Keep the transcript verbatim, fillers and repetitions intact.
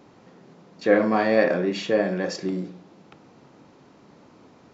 Jerimiah Alysia and Lesley